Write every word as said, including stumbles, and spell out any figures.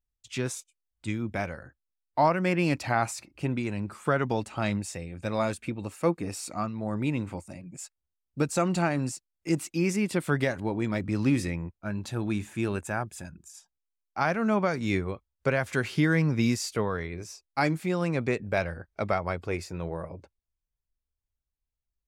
just do better. Automating a task can be an incredible time save that allows people to focus on more meaningful things. But sometimes it's easy to forget what we might be losing until we feel its absence. I don't know about you, but after hearing these stories, I'm feeling a bit better about my place in the world.